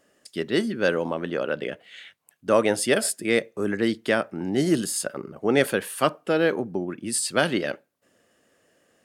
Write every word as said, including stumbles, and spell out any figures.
skriver om man vill göra det. Dagens gäst är Ulrika Nielsen. Hon är författare och bor i Sverige.